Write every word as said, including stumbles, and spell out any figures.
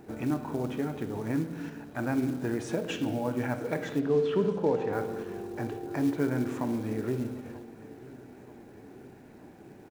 inner courtyard, you go in, and then the reception hall, you have to actually go through the courtyard and enter then from the really